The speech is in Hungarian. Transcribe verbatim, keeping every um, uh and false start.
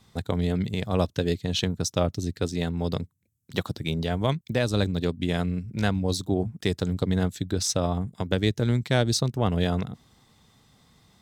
ami a mi alaptevékenységünkhez tartozik, az ilyen módon gyakorlatilag ingyen van. De ez a legnagyobb ilyen nem mozgó tételünk, ami nem függ össze a, a bevételünkkel, viszont van olyan